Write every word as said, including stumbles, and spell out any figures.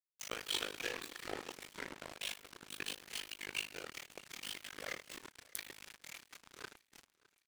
But uh, then all will be very nice. Resistance is just uh, six